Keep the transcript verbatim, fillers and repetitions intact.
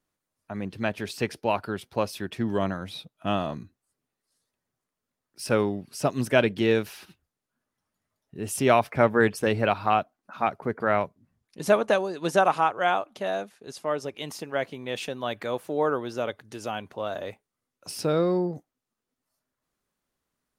I mean, to match your six blockers plus your two runners. Um, so something's got to give. They see off coverage. They hit a hot, hot, quick route. Is that what that was? Was that a hot route, Kev? As far as like instant recognition, like go for it, or was that a design play? So